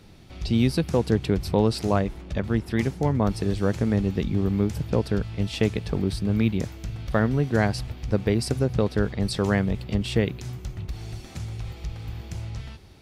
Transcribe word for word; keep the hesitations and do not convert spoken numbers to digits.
To use a filter to its fullest life, every three to four months it is recommended that you remove the filter and shake it to loosen the media. Firmly grasp the base of the filter and ceramic and shake.